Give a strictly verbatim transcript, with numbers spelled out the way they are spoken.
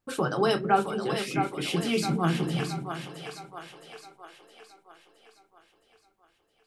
说的，我也不知道具体的实实际情况是怎么样。